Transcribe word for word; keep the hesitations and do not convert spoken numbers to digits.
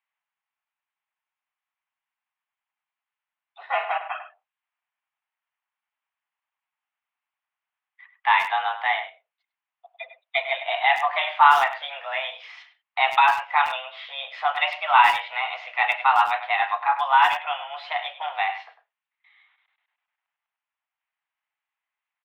Tá, então anota aí. É, que ele- é é porque ele fala que em inglês é basicamente. São três pilares, né? Esse cara ele falava que era vocabulário, pronúncia e conversa.